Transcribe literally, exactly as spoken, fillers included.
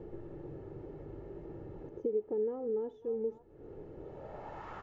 телеканал наше мужское.